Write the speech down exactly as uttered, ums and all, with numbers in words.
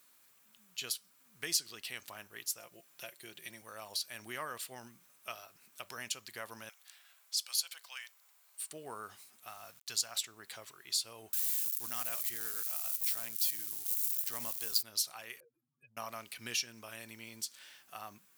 just basically can't find rates that that good anywhere else. And we are a form, uh, a branch of the government specifically for uh, disaster recovery. So we're not out here uh, trying to drum up business. I am not on commission by any means, um,